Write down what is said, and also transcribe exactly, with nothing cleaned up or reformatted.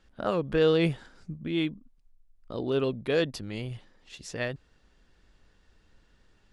"Oh, Billy, be a little good to me," she said.